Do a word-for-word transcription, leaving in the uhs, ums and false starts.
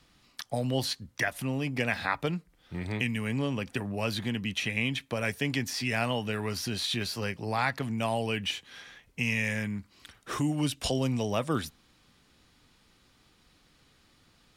almost definitely going to happen mm-hmm. in New England. Like there was going to be change, but I think in Seattle there was this just like lack of knowledge in who was pulling the levers.